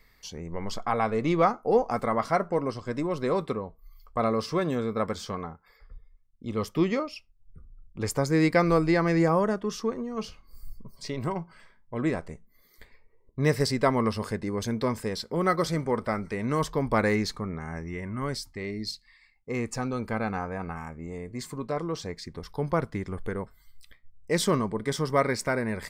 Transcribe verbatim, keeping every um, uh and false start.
Sí, vamos a la deriva o a trabajar por los objetivos de otro, para los sueños de otra persona. ¿Y los tuyos? ¿Le estás dedicando al día media hora a tus sueños? Si no, olvídate. Necesitamos los objetivos. Entonces, una cosa importante, no os comparéis con nadie, no estéis eh, echando en cara nada a nadie, disfrutar los éxitos, compartirlos, pero eso no, porque eso os va a restar energía.